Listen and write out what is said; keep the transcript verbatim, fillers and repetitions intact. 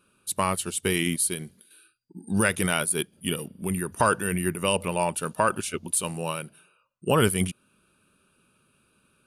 sponsor space and recognize that, you know, when you're a partner and you're developing a long-term partnership with someone, one of the things